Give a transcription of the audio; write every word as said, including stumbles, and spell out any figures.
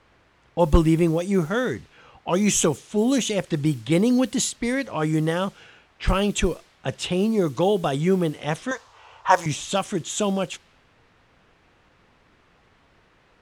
or believing what you heard? Are you so foolish after beginning with the Spirit? Are you now trying to attain your goal by human effort? Have you suffered so much